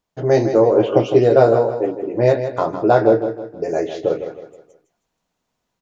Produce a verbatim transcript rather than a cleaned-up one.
Este segmento es considerado el primer unplugged de la historia.